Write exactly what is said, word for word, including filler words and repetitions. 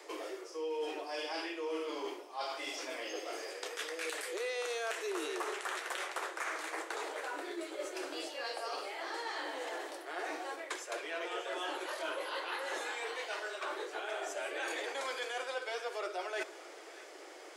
So I hand it over to Aarti Chinnamayappa. Hey Aarti. சரியான இன்னும் கொஞ்சம் நேரத்தில் பேச போற தமிழை